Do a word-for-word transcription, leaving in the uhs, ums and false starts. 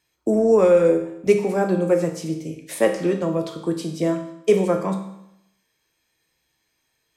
ou euh, découvrir de nouvelles activités. Faites-le dans votre quotidien et vos vacances